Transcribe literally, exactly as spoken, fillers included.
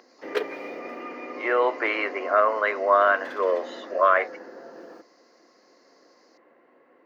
You'll be the only one who'll swipe